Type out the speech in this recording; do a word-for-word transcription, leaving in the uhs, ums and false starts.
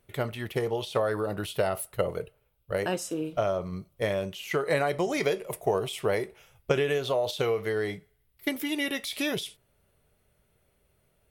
come to your table. Sorry, we're understaffed, COVID, right? I see. Um, and sure, and I believe it, of course, right? But it is also a very convenient excuse.